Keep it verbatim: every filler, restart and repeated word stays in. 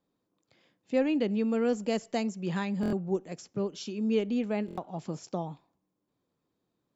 fearing the numerous gas tanks behind her would explode she immediately ran out of her stall